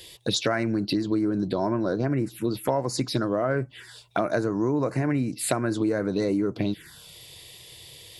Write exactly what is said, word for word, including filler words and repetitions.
Australian winters where you're in the Diamond League? How many, was it five or six in a row uh, as a rule? Like how many summers were you over there, European?